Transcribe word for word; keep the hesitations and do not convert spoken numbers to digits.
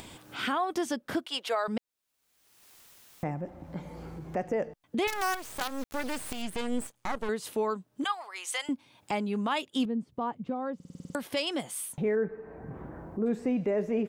How does a cookie jar make have it? That's it. There are some for the seasons, others for no reason, and you might even spot jars that are famous. Here, Lucy, Desi,